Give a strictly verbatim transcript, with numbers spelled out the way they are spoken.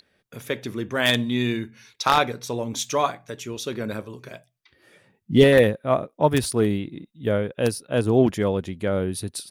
effectively brand new targets along strike that you're also going to have a look at. Yeah, uh, obviously, you know, as as all geology goes, it's